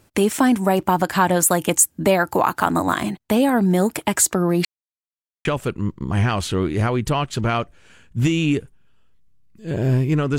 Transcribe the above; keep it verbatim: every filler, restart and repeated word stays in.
They find ripe avocados like it's their guac on the line. They are milk expiration. Shelf at my house, so how he talks about the, uh, you know, the